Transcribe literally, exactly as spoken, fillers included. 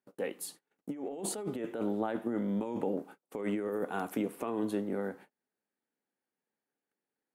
updates. You also get the Lightroom Mobile for your uh, for your phones and your